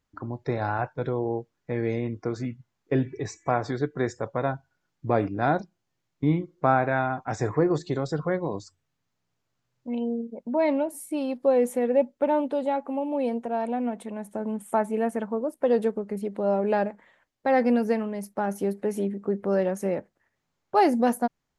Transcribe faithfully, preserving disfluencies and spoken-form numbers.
como teatro, eventos y el espacio se presta para bailar y para hacer juegos. Quiero hacer juegos. Eh, bueno, sí, puede ser de pronto ya como muy entrada la noche, no es tan fácil hacer juegos, pero yo creo que sí puedo hablar para que nos den un espacio específico y poder hacer, pues bastante.